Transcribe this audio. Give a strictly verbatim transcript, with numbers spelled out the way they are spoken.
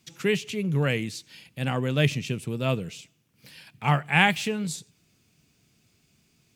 Christian grace in our relationships with others. Our actions